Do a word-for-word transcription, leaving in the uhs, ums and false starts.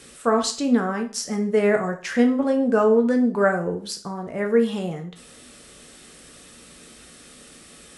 frosty nights, and there are trembling golden groves on every hand.